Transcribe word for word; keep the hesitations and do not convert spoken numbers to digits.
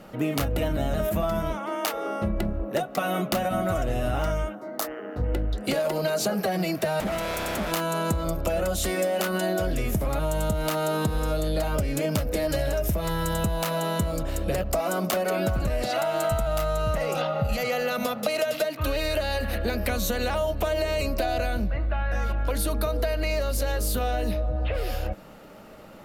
B me tiene de fan. Le pagan pero no le dan. Y es una santa en Instagram, pero si vieran el OnlyFans, la baby me tiene de fan. Le pagan pero no le dan. Ey, y ella es la más viral del Twitter. Le han cancelado un par de Instagram por su contenido sexual.